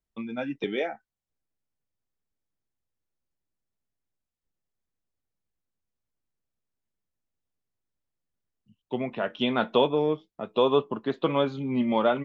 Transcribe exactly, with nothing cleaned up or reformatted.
donde nadie te vea. Como que a quién, a todos, a todos, porque esto no es ni moral